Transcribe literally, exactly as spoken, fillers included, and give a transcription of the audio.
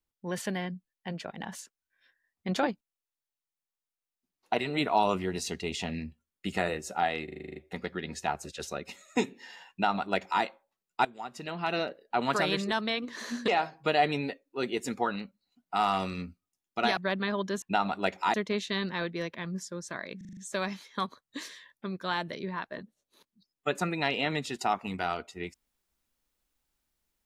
listen in and join us. Enjoy. I didn't read all of your dissertation because I think like reading stats is just like not much. Like I, I want to know how to, I want Brain to understand. numbing. Yeah. But I mean, like it's important. Um, but yeah, I read my whole dis- not my, like I, dissertation. I would be like, I'm so sorry. So I feel, I'm glad that you have it. But something I am interested in talking about to the